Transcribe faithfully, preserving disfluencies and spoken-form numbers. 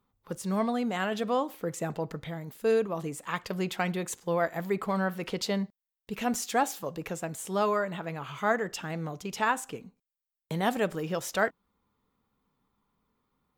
What's normally manageable, for example, preparing food while he's actively trying to explore every corner of the kitchen, becomes stressful because I'm slower and having a harder time multitasking. Inevitably, he'll start